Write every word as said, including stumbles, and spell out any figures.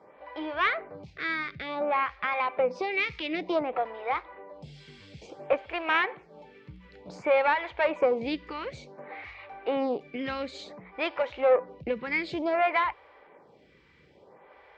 y va a, a, la, a la persona que no tiene comida. Este imán se va a los países ricos y los ricos lo, lo ponen en su nevera